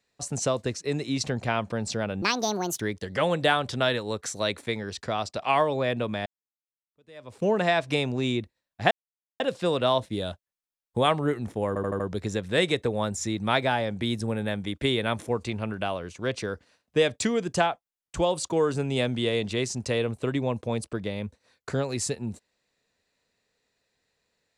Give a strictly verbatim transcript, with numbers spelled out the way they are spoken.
Boston Celtics in the Eastern Conference are on a nine-game win streak. They're going down tonight, it looks like, fingers crossed, to our Orlando Magic. But they have a four-and-a-half game lead ahead of Philadelphia, who I'm rooting for, because if they get the one seed, my guy Embiid's winning M V P, and I'm fourteen hundred dollars richer. They have two of the top twelve scorers in the N B A, and Jason Tatum, thirty-one points per game, currently sitting